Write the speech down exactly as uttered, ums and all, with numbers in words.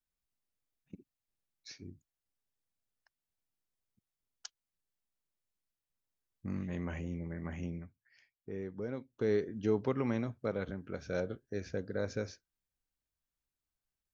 Sí, mm, me imagino, me imagino. Eh, bueno, pues yo por lo menos para reemplazar esas grasas